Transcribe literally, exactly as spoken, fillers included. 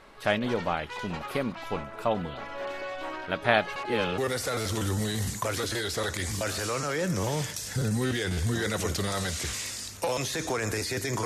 ใช้นโยบายคุมเข้มคนเข้าเมืองและแพทย์เอล Buenas tardes, Julio. Muy placer estar aquí. Barcelona bien, ¿no? Muy bien, muy bien, afortunadamente. once cuarenta y siete